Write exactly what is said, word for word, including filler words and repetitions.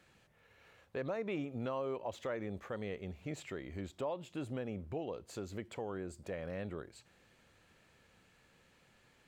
There may be no Australian Premier in history who's dodged as many bullets as Victoria's Dan Andrews.